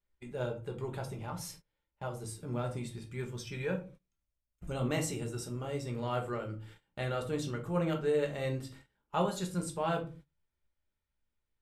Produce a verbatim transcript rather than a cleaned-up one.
the, the broadcasting house, housed this in Wellington, used to be this beautiful studio. But now Massey has this amazing live room, and I was doing some recording up there, and I was just inspired